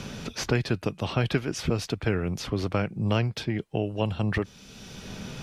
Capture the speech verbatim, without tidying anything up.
stated that the height of its first appearance was about ninety or one hundred